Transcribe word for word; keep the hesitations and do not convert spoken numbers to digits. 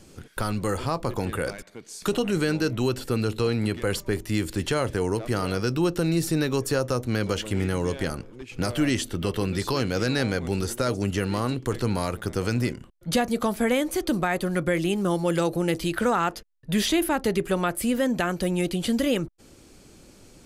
kanë bërë hapa konkret. Këto dy vende duhet të ndërtojnë një perspektivë të qartë europiane dhe duhet të nisin negociatat me Bashkimin Evropian. Natyrisht do të ndikojmë edhe ne me Bundestagun gjerman për të marrë këtë vendim. Gjatë një konference të mbajtur në Berlin me homologun e tij kroat, dy shefat e diplomacive ndanë të njëjtin qëndrim.